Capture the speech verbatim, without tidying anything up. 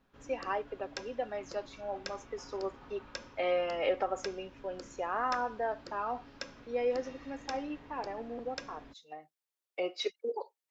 esse hype da corrida, mas já tinham algumas pessoas que é, eu tava sendo influenciada e tal. E aí eu resolvi começar e, cara, é um mundo à parte, né? É tipo.